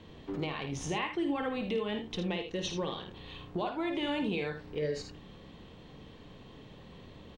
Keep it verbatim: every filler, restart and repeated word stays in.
Now, exactly what are we doing to make this run? What we're doing here is